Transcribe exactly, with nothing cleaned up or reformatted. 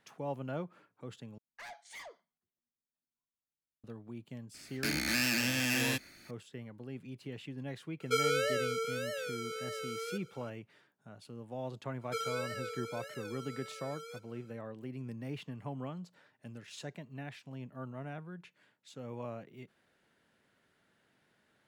twelve and oh, hosting another weekend series, hosting, I believe, E T S U the next week, and then getting into S E C play. Uh, so the Vols and Tony Vitello and his group off to a really good start. I believe they are leading the nation in home runs, and they're second nationally in earned run average. So uh, it